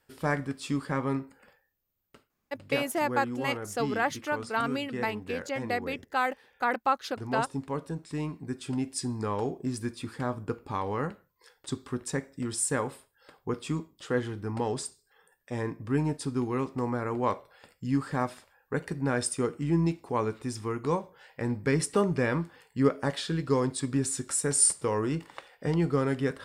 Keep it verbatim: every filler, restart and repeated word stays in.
The fact that you haven't ते get where you पेझॅपांतलें want to be Saurashtra because you're ग्रामीण getting there बँकेचें anyway. Debit card काडपाक The शकता. most important thing that you need to know is that you have the power to protect yourself, what you treasure the most, and bring it to the world no matter what. You have recognized your unique qualities, Virgo, and based on them, you're actually going to be a success story and you're gonna get